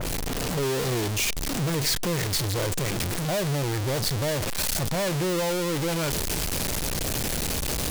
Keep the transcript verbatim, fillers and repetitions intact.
your age. My experiences, I think. I have no regrets. If I, if I do it all over again, I'd